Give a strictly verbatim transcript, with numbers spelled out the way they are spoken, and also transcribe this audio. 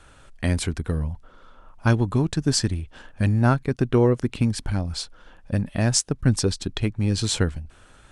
answered the girl. "I will go to the city and knock at the door of the king's palace, and ask the princess to take me as a servant.